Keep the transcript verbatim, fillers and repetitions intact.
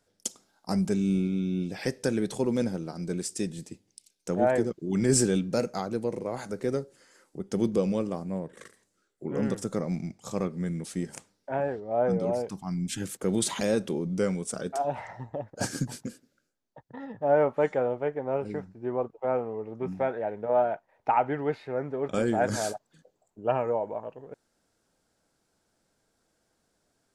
عند الحتة اللي بيدخلوا منها اللي عند الستيج دي، تابوت ايوه. كده ونزل البرق عليه مرة واحدة كده، والتابوت بقى مولع نار، امم. والاندرتيكر قام خرج منه فيها. ايوه راندي ايوه اورتن ايوه. طبعا شايف كابوس حياته قدامه ساعتها. ايوه فاكر، انا فاكر ان انا ايوه. شفت دي برضه فعلا، والردود مم. فعلا يعني اللي هو تعابير وش راندي اورتون ايوه. ساعتها لا، لها رعب حرفيا.